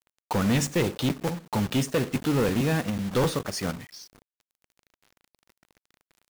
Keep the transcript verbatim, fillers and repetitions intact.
Con este equipo conquista el título de liga en dos ocasiones.